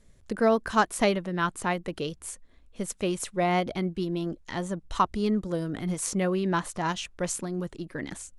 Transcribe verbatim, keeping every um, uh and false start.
The girl caught sight of him outside the gates, his face red and beaming as a poppy in bloom and his snowy mustache bristling with eagerness.